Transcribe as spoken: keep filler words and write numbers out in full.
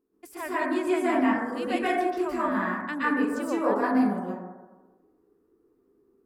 सारनि डिजाइनआ ओरैबायदि गिथावना आं बेखौ जिउआव गाननाय नंला।